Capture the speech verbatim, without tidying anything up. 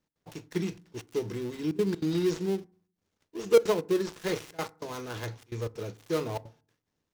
crítico sobre o iluminismo, os dois autores rechaçam a narrativa tradicional